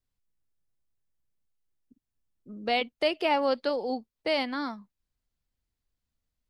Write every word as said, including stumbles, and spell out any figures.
बैठते क्या है, वो तो उगते हैं ना।